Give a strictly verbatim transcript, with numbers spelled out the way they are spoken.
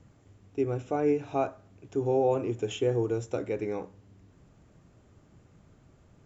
they might find it hard to hold on if the shareholders start getting out